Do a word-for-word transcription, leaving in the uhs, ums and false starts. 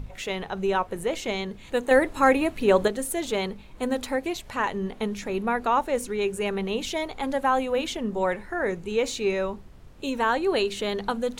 of the opposition, the third party appealed the decision, and the Turkish Patent and Trademark Office Re-examination and Evaluation Board heard the issue. Evaluation of the